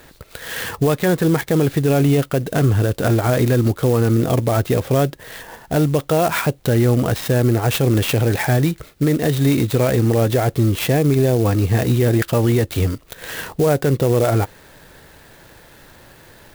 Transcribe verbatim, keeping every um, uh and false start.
وكانت المحكمة الفيدرالية قد أمهلت العائلة المكونة من أربعة أفراد البقاء حتى يوم الثامن عشر من الشهر الحالي من أجل إجراء مراجعة شاملة ونهائية لقضيتهم. وتنتظر